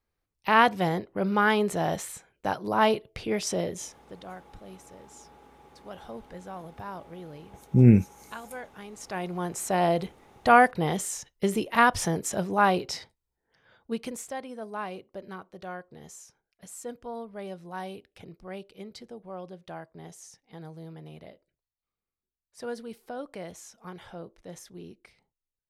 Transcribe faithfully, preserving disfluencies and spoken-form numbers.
Advent reminds us that light pierces the dark places. It's what hope is all about, really. Mm. Albert Einstein once said, "Darkness is the absence of light. We can study the light, but not the darkness. A simple ray of light can break into the world of darkness and illuminate it." So as we focus on hope this week,